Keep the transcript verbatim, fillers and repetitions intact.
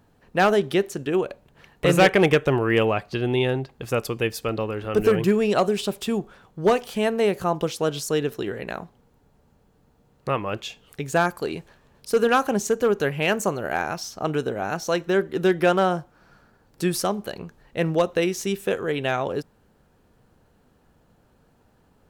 Now they get to do it. But is that going to get them reelected in the end, if that's what they've spent all their time doing? But they're doing other stuff too. What can they accomplish legislatively right now? Not much. Exactly. So they're not going to sit there with their hands on their ass, under their ass. Like, they're they're going to do something. And what they see fit right now is